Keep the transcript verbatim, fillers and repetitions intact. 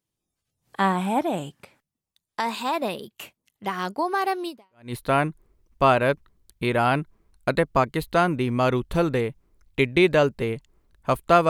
A headache. A headache 라고 말합니다. Afghanistan, Bharat, Iran ਅਤੇ ਪਾਕਿਸਤਾਨ ਦੀ ਮਾਰੂਥਲ ਦੇ ਟਿੱਡੀ ਦਲ ਤੇ ਹਫ਼ਤਾਵਾਰ